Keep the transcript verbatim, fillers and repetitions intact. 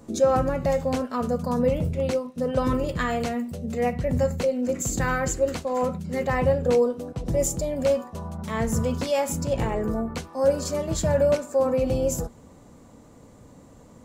Jorma Tacon of the comedy trio The Lonely Island directed the film, which stars Will Forte in the title role, Kristen Wiig as Vicky St. Elmo. Originally scheduled for release